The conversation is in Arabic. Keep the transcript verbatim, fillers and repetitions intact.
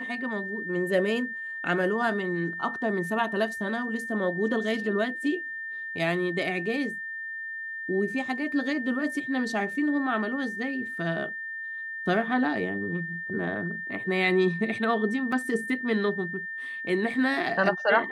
حاجة موجود من زمان، عملوها من أكتر من سبعة آلاف سنة ولسه موجودة لغاية دلوقتي. يعني ده إعجاز. وفي حاجات لغاية دلوقتي احنا مش عارفين هم عملوها ازاي. ف صراحة لا، يعني احنا احنا يعني احنا واخدين بس الست منهم ان احنا انا بصراحة